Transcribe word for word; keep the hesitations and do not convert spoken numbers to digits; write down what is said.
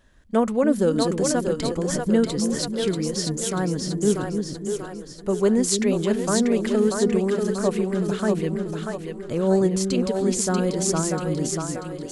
Not one of those at the supper table had noticed this curious and silent movement. But when this stranger finally closed the door of the coffee room behind him, they all instinctively sighed a sigh of relief.